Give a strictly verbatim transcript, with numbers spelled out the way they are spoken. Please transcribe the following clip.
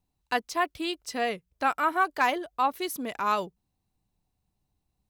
अच्छा ठीक छै तँ अहाँ काल्हि ऑफिसमे आउ।